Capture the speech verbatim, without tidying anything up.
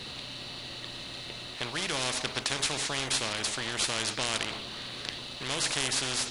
and read off the potential frame size for your size body. In most cases,